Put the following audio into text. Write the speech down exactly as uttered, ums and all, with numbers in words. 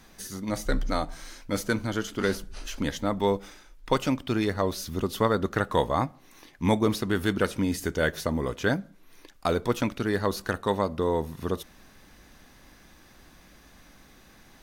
Następna, następna rzecz, która jest śmieszna, bo pociąg, który jechał z Wrocławia do Krakowa, mogłem sobie wybrać miejsce tak jak w samolocie, ale pociąg, który jechał z Krakowa do Wrocławia